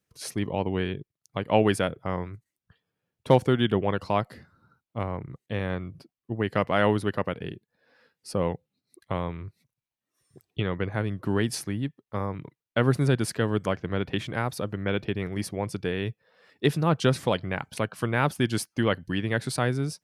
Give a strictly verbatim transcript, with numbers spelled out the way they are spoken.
sleep all the way, like always at um twelve thirty to one o'clock, um, and wake up. I always wake up at eight. So, um, you know, been having great sleep. Um, ever since I discovered like the meditation apps, I've been meditating at least once a day, if not just for like naps. Like for naps, they just do like breathing exercises.